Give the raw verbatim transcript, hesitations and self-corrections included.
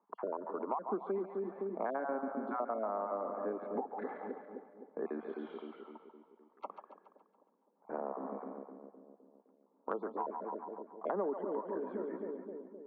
Falling for Democracy, and uh, his book is, um, where's it called? I know what your book is.